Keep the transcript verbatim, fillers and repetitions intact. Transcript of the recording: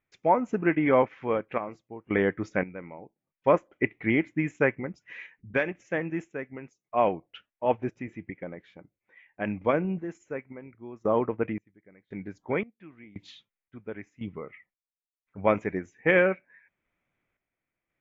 responsibility of uh, transport layer to send them out. First, it creates these segments, then it sends these segments out of this T C P connection. And when this segment goes out of the T C P connection, it is going to reach to the receiver. Once it is here,